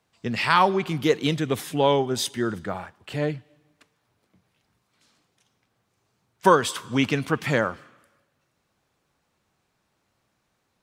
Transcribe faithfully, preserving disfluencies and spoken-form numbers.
in how we can get into the flow of the Spirit of God, okay? First, we can prepare.